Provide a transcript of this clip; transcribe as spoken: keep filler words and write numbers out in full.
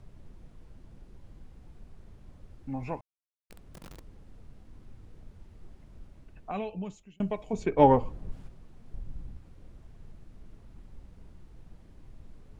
Non, genre. Alors, moi, ce que j'aime pas trop, c'est horreur.